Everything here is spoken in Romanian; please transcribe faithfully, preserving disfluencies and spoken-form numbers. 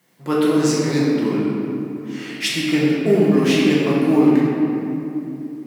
pătrunzi gândul. Știi, când umblu și când mă culc,